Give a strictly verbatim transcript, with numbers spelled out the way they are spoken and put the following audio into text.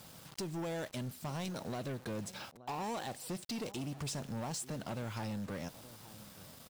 activewear, and fine leather goods, all at fifty to eighty percent less than other high-end brands.